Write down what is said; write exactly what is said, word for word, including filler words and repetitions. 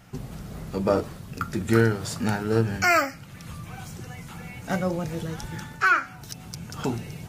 about the girls not loving. Uh. I know one that like you. Uh. Who?